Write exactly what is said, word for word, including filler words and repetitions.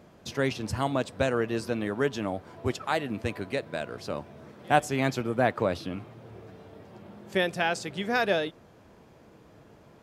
demonstrations how much better it is than the original, which I didn't think could get better. So that's the answer to that question. Fantastic. You've had a